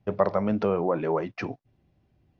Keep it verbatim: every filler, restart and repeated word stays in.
departamento de Gualeguaychú.